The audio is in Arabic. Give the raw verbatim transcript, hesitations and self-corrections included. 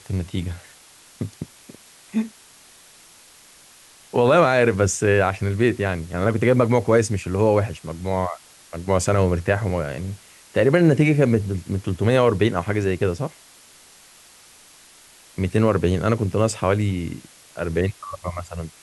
في النتيجة. والله ما عارف، بس عشان البيت يعني يعني انا كنت جايب مجموع كويس، مش اللي هو وحش، مجموع مجموع ثانوي مرتاح وما يعني. تقريبا النتيجة كانت من من ثلاثمية واربعين او حاجة زي كده، صح؟ ميتين واربعين. انا كنت ناقص حوالي اربعين درجة مثلا.